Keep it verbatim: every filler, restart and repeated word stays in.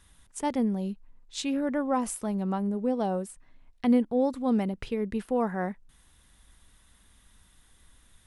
Suddenly, she heard a rustling among the willows, and an old woman appeared before her.